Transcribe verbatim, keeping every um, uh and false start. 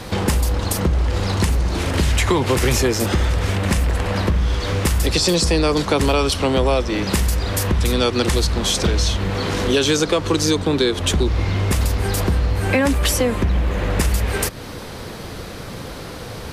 Desculpa, princesa. É que as cenas têm andado um bocado maradas para o meu lado e tenho andado nervoso com os estresses. E às vezes acabo por dizer o que não devo, desculpa. Eu não te percebo.